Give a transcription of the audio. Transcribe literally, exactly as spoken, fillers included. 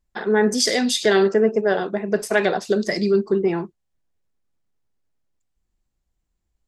ما عنديش اي مشكله، انا كده كده بحب اتفرج على افلام تقريبا كل يوم.